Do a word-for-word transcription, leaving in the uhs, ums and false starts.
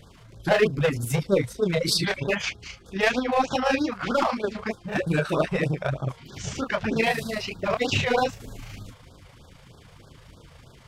Жарик, блядь, сделай, сука, еще. Я же его остановил, гром, блядь. Сука, потеряли мячик, давай еще раз.